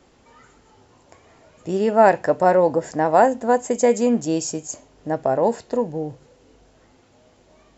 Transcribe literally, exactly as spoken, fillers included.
переварка порогов на ваз двадцать один десять напоров трубу